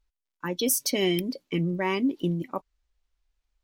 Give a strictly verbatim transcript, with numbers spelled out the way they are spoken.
I just turned and ran in the opposite direction.